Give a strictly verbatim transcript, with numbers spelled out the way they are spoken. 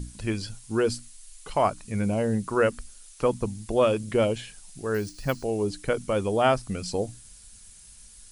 his wrist caught in an iron grip, felt the blood gush where his temple was cut by the last missile.